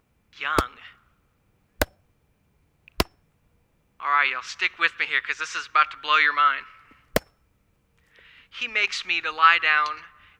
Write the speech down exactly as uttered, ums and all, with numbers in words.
young. Alright, y'all, stick with me here because this is about to blow your mind. He makes me to lie down